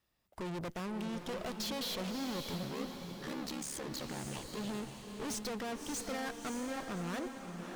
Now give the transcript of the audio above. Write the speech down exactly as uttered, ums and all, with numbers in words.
کو یہ بتاؤں گی کہ اچھے شہری ہوتے ہوئے ہم جس جگہ رہتے ہیں اس جگہ کس طرح امن و امان